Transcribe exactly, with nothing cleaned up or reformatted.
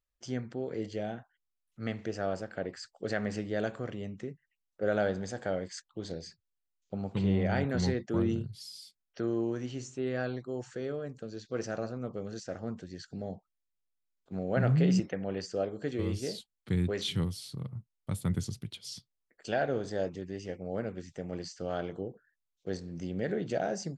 tiempo ella me empezaba a sacar, ex- o sea, me seguía la corriente, pero a la vez me sacaba excusas, como que, ay, Como, no como sé, tú, di- cuáles. tú dijiste algo feo, entonces por esa razón no podemos estar juntos. Y es como, como, bueno, ok, Mm, si te molestó algo que yo dije, pues sospechoso, bastante sospechoso. claro, o sea, yo decía como, bueno, pues si te molestó algo, pues dímelo y ya,